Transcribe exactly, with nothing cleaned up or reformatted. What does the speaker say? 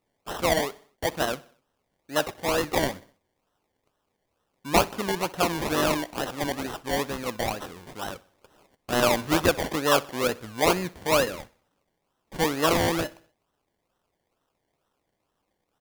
So, okay, let's play a game. Mike either comes in as one of these voting advisors, right? Um, he gets to work with one player to learn